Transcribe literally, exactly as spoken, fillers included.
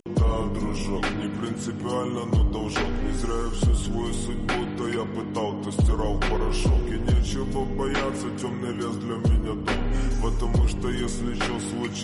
Да, дружок, не принципиально, но должок. Не зря я всю свою судьбу-то я пытал, то стирал порошок. И нечего бояться, темный лес для меня дом. Потому что если что случится,